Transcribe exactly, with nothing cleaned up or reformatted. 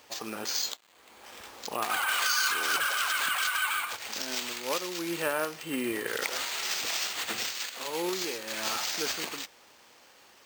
Awesomeness. Wow. And what do we have here? Oh yeah, this is the